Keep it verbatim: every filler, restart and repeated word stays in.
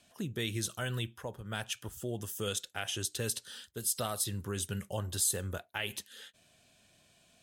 be his only proper match before the first Ashes test that starts in Brisbane on December eighth.